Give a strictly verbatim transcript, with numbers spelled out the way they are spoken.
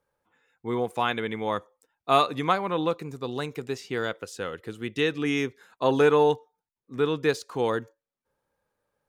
We won't find him anymore. Uh, you might want to look into the link of this here episode, because we did leave a little little Discord